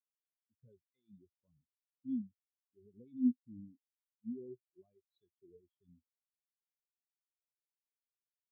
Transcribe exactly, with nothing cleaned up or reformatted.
because A, you're funny. B, you're relating to real life situations